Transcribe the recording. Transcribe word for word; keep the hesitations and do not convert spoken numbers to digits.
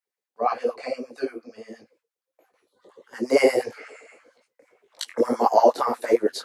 Rock Hill came through, man. And then one of my all-time favorites,